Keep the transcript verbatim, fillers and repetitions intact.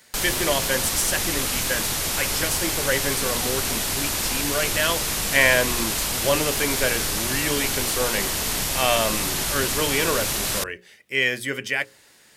Fifth in offense, second in defense. I just think the Ravens are a more complete team right now, and one of the things that is really concerning, um, or is really interesting, sorry, is you have a Jack